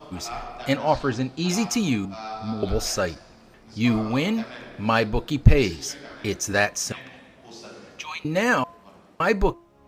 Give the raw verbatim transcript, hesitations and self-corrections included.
and offers an easy-to-use mobile site. You win, MyBookie pays. It's that simple. Join now. MyBookie